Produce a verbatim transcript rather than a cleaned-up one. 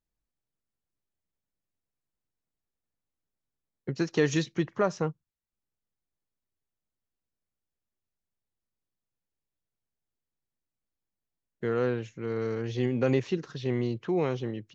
Et peut-être qu'il y a juste plus de place, hein. Que là, je le- j'ai, dans les filtres, j'ai mis tout, hein. J'ai mis